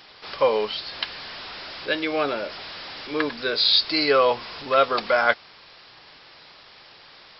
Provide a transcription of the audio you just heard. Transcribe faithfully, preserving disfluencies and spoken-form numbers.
post. Then you want to move this steel lever back